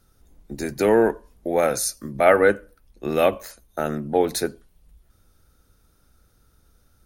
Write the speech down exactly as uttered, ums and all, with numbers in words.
The door was barred, locked and bolted.